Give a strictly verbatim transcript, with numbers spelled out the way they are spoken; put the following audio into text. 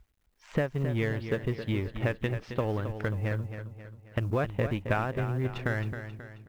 Seven years of his youth had been stolen from him, and what had he got in return?